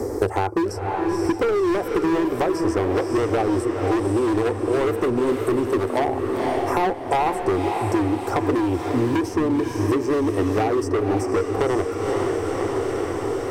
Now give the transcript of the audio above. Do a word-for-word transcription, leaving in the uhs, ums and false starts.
that happens, people are left to their own devices on what your values really mean, or, or if they mean anything at all. How often do company mission, vision, and value statements get put on a